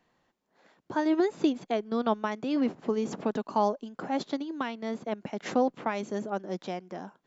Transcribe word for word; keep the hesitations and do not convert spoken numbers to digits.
parliament sits at noon on Monday with police protocol in questioning miners and petrol prices on agenda